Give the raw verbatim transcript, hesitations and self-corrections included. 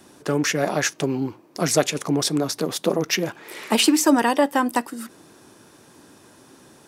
Tá omša je až v tom, až začiatkom osemnásteho storočia. A ešte by som rada tam takú